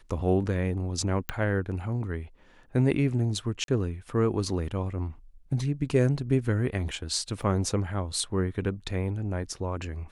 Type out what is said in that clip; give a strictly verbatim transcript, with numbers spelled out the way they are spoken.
The whole Dane was now tired and hungry, and the evenings were chilly, for it was late autumn, and he began to be very anxious to find some house where he could obtain a night's lodging.